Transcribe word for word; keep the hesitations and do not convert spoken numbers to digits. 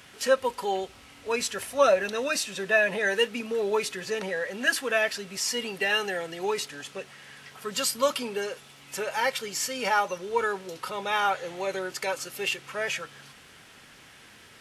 typical oyster float, and the oysters are down here. There'd be more oysters in here, and this would actually be sitting down there on the oysters. But for just looking to to actually see how the water will come out and whether it's got sufficient pressure,